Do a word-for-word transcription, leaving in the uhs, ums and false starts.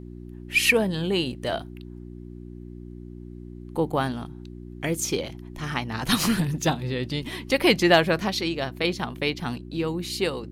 顺利的过关了，而且他还拿到了奖学金，就可以知道说他是一个非常非常优秀